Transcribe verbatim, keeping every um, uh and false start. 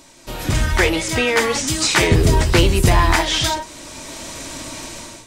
Britney Spears to Baby Bash.